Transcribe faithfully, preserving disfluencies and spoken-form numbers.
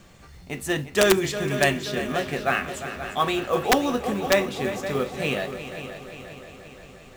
It's a Doge convention, look at that. I mean, of all the conventions to appear,